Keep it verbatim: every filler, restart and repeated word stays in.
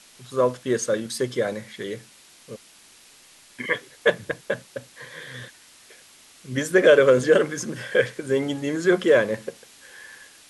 otuz altı P S I yüksek yani şeyi. Biz de garibanız canım. Bizim de zenginliğimiz yok yani.